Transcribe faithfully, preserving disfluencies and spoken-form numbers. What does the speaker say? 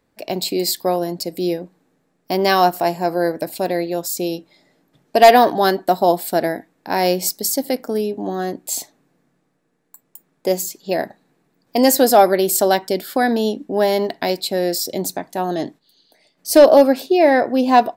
and choose Scroll into View. And now if I hover over the footer, you'll see, but I don't want the whole footer. I specifically want this here. And this was already selected for me when I chose Inspect Element. So over here we have